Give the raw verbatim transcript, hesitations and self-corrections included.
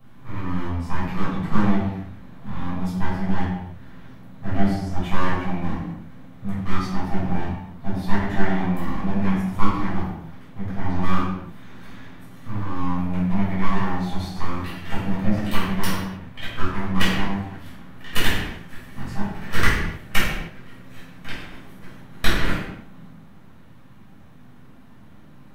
and Sanctuary decree, and this basically reduces the charge and the basically the, the secretary and the inmates the fee table becomes low. Um, and moving over is just uh, taking a piece of paper together, working by one. That's it.